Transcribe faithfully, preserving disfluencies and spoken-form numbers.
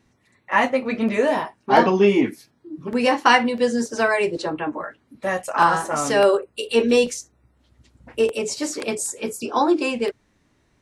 I think we can do that. Well, I believe. We got five new businesses already that jumped on board. That's awesome. Uh, so it, it makes, it, it's just, it's, it's the only day that